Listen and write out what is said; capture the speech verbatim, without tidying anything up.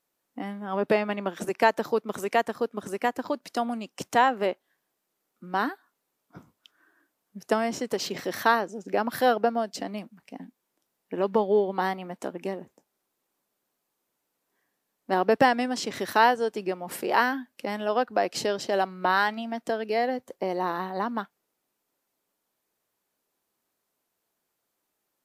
הרבה פעמים אני מחזיקה את החוט, מחזיקה את החוט, מחזיקה את החוט, פתאום הוא נקטע ומה? פתאום יש את השכחה הזאת, גם אחרי הרבה מאוד שנים, כן? ולא ברור מה אני מתרגלת. והרבה פעמים השכחה הזאת היא גם מופיעה, כן? לא רק בהקשר של מה אני מתרגלת, אלא למה.